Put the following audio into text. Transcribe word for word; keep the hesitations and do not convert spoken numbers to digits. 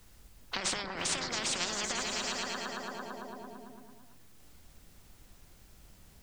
还是女性的悬疑的。